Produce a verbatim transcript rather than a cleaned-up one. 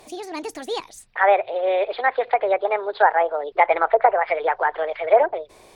sigues durante estos días? A ver, eh, es una fiesta que ya tiene mucho arraigo y ya tenemos fecha que va a ser el día cuatro de febrero.